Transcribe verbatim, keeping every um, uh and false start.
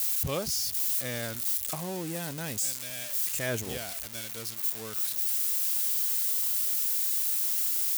puss and oh yeah, nice. And uh, casual. Yeah, and then it doesn't work.